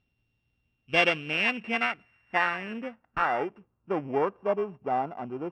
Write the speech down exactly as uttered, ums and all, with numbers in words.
that a man cannot find out the work that is done under the